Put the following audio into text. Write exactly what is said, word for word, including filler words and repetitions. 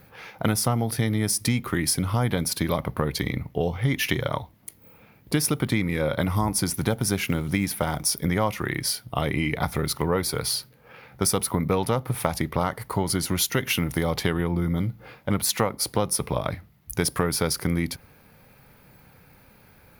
and a simultaneous decrease in high-density lipoprotein, or H D L. Dyslipidemia enhances the deposition of these fats in the arteries, that is atherosclerosis. The subsequent buildup of fatty plaque causes restriction of the arterial lumen and obstructs blood supply. This process can lead to